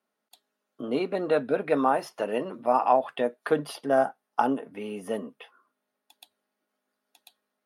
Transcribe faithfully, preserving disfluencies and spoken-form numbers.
Neben der Bürgermeisterin war auch der Künstler anwesend.